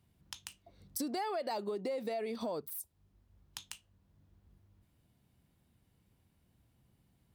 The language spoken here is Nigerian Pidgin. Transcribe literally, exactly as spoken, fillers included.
Today weather go dey very hot